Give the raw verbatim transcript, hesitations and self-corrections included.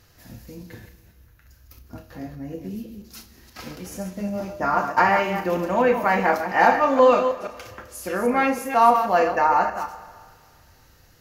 I think. Okay, maybe. Maybe something like that. I don't know if I have ever looked through my stuff like that.